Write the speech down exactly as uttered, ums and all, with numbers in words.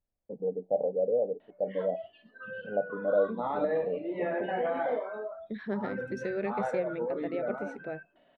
pues lo desarrollaré a ver qué tal me va en la primera edición de, del concurso. Estoy seguro que sí, me encantaría participar.